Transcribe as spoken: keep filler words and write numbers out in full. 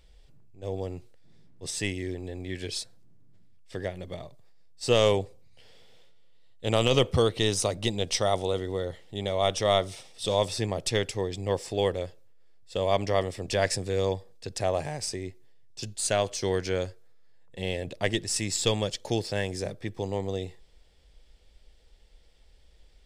no one will see you, and then you're just forgotten about. So, and another perk is like getting to travel everywhere. You know, I drive, so obviously my territory is North Florida. So I'm driving from Jacksonville to Tallahassee to South Georgia, and I get to see so much cool things that people normally